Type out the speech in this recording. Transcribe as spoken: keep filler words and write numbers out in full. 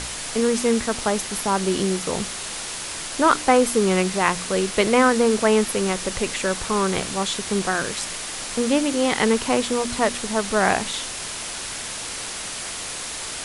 and resumed her place beside the easel. Not facing it exactly, but now and then glancing at the picture upon it while she conversed, and giving it an occasional touch with her brush.